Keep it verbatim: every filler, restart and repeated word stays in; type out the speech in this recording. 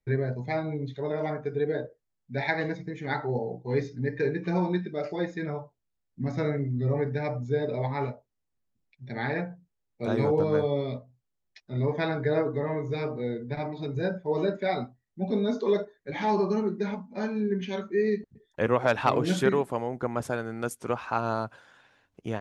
تدريبات، وفعلا مش كمان غير عن التدريبات. ده حاجه الناس هتمشي معاك كويس. النت النت اهو النت بقى كويس هنا اهو. مثلا جرام الذهب زاد او على، انت معايا؟ فاللي ايوه تمام. هو اللي هو فعلا جرام جرام الذهب الذهب مثلا زاد، هو زاد فعلا. ممكن الناس تقول لك الحقوا ده جرام الذهب قل مش عارف ايه. يروحوا طب يلحقوا الناس يشتروا، دي فممكن مثلا الناس تروح آه،